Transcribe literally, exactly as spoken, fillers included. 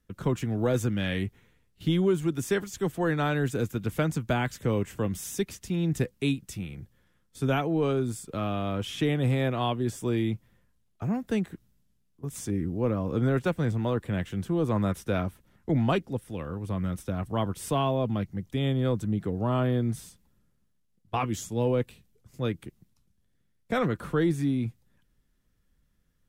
coaching resume. He was with the San Francisco forty-niners as the defensive backs coach from sixteen to eighteen. So that was uh, Shanahan, obviously. I don't think, let's see, what else? I mean, there's definitely some other connections. Who was on that staff? Oh, Mike LaFleur was on that staff. Robert Saleh, Mike McDaniel, D'Amico Ryans, Bobby Slowick. Like, kind of a crazy,